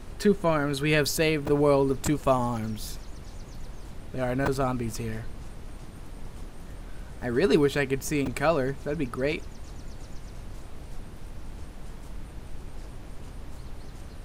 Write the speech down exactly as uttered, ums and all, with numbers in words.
Two farms. We have saved the world of two farms. There are no zombies here. I really wish I could see in color. That'd be great.